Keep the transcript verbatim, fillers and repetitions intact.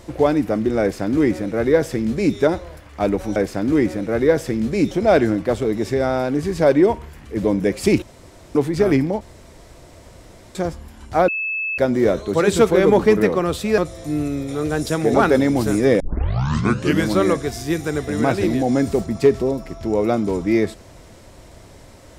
Juan y también la de San Luis. En realidad se invita a los funcionarios de San Luis, en realidad se invita a los funcionarios en caso de que sea necesario, eh, donde existe el oficialismo, a candidatos. Por eso, eso que vemos que gente conocida, no, no enganchamos que no manos, tenemos o sea, ni idea. No ¿Quiénes son idea. los que se sienten en primera Además, línea? En un momento Pichetto, que estuvo hablando diez